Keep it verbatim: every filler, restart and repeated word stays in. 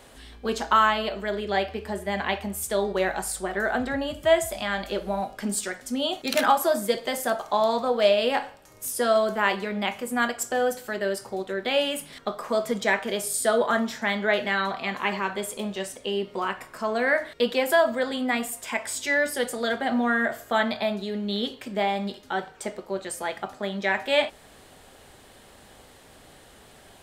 which I really like because then I can still wear a sweater underneath this and it won't constrict me. You can also zip this up all the way so that your neck is not exposed for those colder days. A quilted jacket is so on trend right now, and I have this in just a black color. It gives a really nice texture, so it's a little bit more fun and unique than a typical just like a plain jacket.